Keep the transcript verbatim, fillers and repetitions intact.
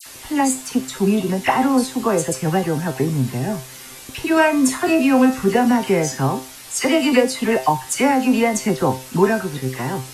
플라스틱 종이류는 따로 수거해서 재활용하고 있는데요. 필요한 처리 비용을 부담하게 해서 쓰레기 배출을 억제하기 위한 제도, 뭐라고 부를까요?